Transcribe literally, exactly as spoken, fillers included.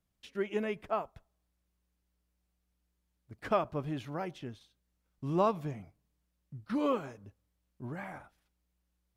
in a cup. The cup of His righteous, loving, good wrath.